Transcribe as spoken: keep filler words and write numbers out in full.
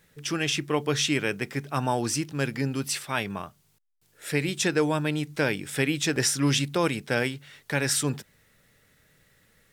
ciune și propășire decât am auzit mergându-ți faima. Ferice de oamenii tăi, ferice de slujitorii tăi care sunt